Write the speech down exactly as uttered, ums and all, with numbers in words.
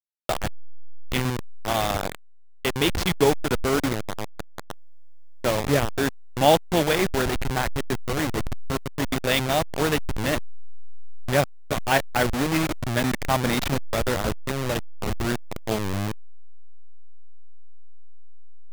and uh, it makes you go for the birdie. So yeah. there's multiple ways where they cannot hit this birdie. They can perfectly be laying up, or they can miss. Yeah, so I, I really commend the combination with weather. I feel like